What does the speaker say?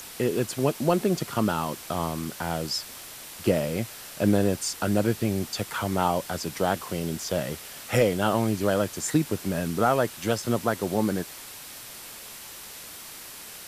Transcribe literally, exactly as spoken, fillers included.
it, it's one, one thing to come out um, as gay, and then it's another thing to come out as a drag queen and say, hey, not only do I like to sleep with men, but I like dressing up like a woman.